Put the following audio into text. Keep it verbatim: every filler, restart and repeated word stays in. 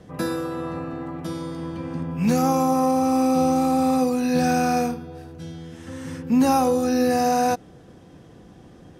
No love, no love.